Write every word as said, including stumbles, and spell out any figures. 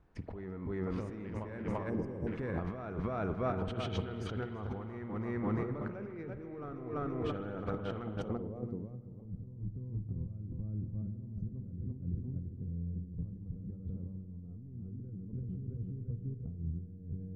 סיכויים הם אפסיים, כן, אבל, אבל, אבל, אני חושב ששני המשחקים האחרונים, עונים, עונים, בכללי, הביאו לנו, לנו, שנה, שנה, שנה, שנה, טובה.